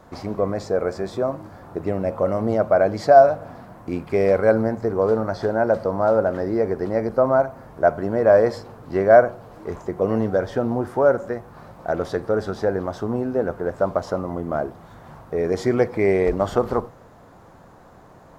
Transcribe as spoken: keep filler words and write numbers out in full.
Cinco meses de recesión, que tiene una economía paralizada y que realmente el gobierno nacional ha tomado la medida que tenía que tomar. La primera es llegar este, con una inversión muy fuerte a los sectores sociales más humildes, los que la están pasando muy mal. Eh, decirles que nosotros